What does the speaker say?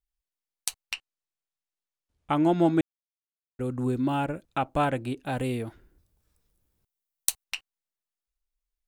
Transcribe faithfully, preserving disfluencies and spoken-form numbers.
Ang'o momiyo dwe mar apar gi ariyo